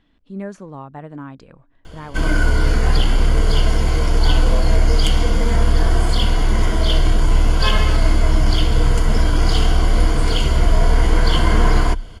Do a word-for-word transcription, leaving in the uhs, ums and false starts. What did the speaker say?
He knows the law better than I do, but I will...